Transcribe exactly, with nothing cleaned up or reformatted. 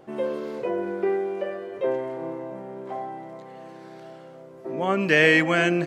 One day when